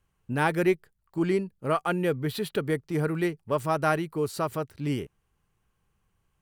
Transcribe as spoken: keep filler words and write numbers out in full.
नागरिक, कुलीन र अन्य विशिष्ट व्यक्तिहरूले वफादारीको शपथ लिए।